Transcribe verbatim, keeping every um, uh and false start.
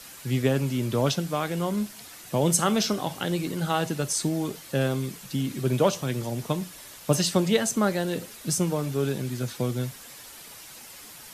Wie werden die in Deutschland wahrgenommen? Bei uns haben wir schon auch einige Inhalte dazu, ähm, die über den deutschsprachigen Raum kommen. Was ich von dir erstmal gerne wissen wollen würde in dieser Folge: